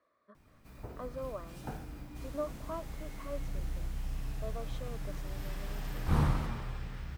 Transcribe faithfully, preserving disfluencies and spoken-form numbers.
as always, did not quite keep pace with him, though they shared the same amenities.